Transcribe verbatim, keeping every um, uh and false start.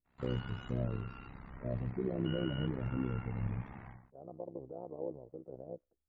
تساوي فعشان كده يعني باين عليه أهمية كده. يعني أنا برضه في دهب أول ما وصلت هناك